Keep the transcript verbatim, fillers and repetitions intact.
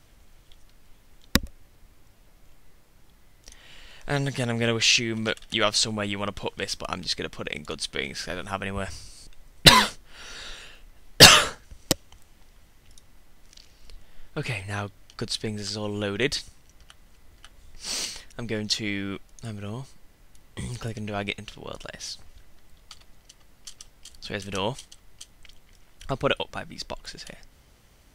And again, I'm going to assume that you have somewhere you want to put this, but I'm just going to put it in Goodsprings because I don't have anywhere. Okay, now Goodsprings is all loaded. I'm going to Vidor, click and drag it into the world list. So here's Vidor. I'll put it up by these boxes here.